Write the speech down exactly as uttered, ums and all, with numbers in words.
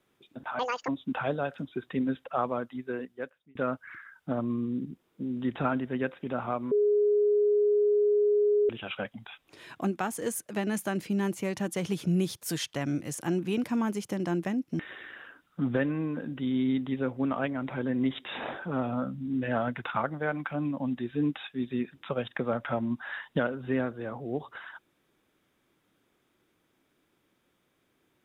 ein Teilleistungssystem ist, aber diese jetzt wieder, ähm, die Zahlen, die wir jetzt wieder haben, wirklich erschreckend. Und was ist, wenn es dann finanziell tatsächlich nicht zu stemmen ist? An wen kann man sich denn dann wenden? Wenn die, diese hohen Eigenanteile nicht äh, mehr getragen werden können, und die sind, wie Sie zu Recht gesagt haben, ja sehr, sehr hoch,